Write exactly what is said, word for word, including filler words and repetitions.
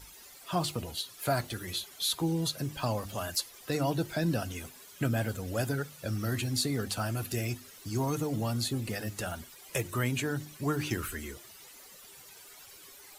Hospitals, factories, schools, and power plants, they all depend on you. No matter the weather, emergency, or time of day, you're the ones who get it done. At Grainger, we're here for you.